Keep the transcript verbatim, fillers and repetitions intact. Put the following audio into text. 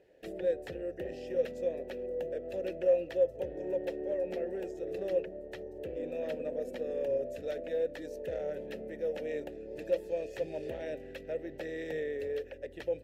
Let's hear this short tongue. I put it down, go buckle up upon my wrist alone. You know I will never stop till I get this cash, bigger wins, bigger funds on my mind every day. I keep on